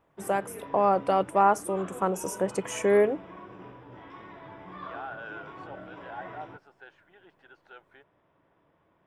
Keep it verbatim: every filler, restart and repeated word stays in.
Du sagst, oh, dort warst du und du fandest es richtig schön. Ja, äh, ist auch für der eine Art ist es sehr schwierig, dir das zu empfehlen.